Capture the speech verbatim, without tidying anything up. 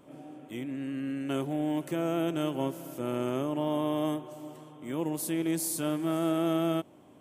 إنه كان غفارا يرسل السماء